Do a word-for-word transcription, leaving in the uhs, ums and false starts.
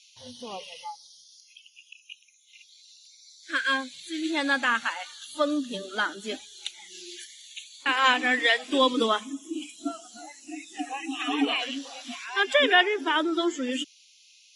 做不到。看啊，今天的大海风平浪静。看啊，这人多不多？那这边这房子都属于